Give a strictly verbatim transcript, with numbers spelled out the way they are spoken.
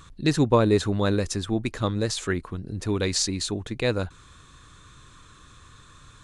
Little by little my letters will become less frequent until they cease altogether.